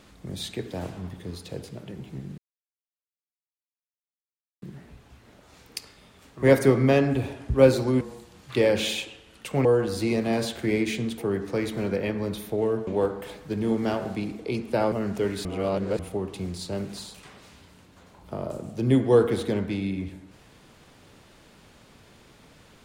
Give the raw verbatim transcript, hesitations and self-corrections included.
I'm going to skip that one because Ted's not in here. We have to amend Resolution dash twenty-four Z N S creations for replacement of the ambulance four work. The new amount will be eight thousand one hundred thirty-six dollars and fourteen cents. Uh, the new work is going to be